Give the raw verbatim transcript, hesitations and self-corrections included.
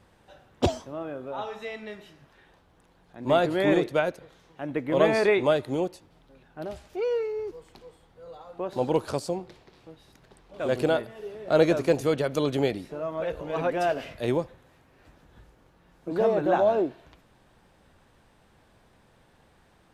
تمام يا باشا. عاوزين نمشي. مايك ميوت بعد. عندك ميري. مايك ميوت. انا مبروك خصم. لكن انا قلت لك انت في وجه عبد الله الجميري. السلام عليكم يا رجاله. ايوه نكمل. لا